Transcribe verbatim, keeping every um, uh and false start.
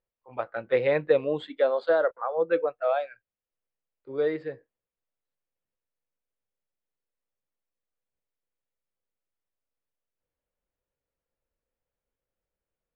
con bastante gente, música, no sé, armamos de cuánta vaina. ¿Tú qué dices?